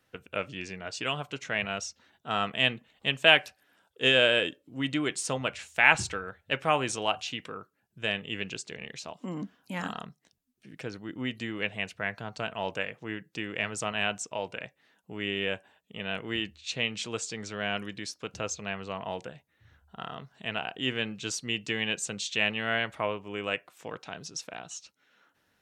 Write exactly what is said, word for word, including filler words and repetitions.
of, of using us. You don't have to train us. Um, and in fact, uh, we do it so much faster. It probably is a lot cheaper than even just doing it yourself. Mm, yeah. Um, because we, we do enhanced brand content all day. We do Amazon ads all day. We, uh, you know, we change listings around. We do split tests on Amazon all day. Um, and I, even just me doing it since January, I'm probably like four times as fast.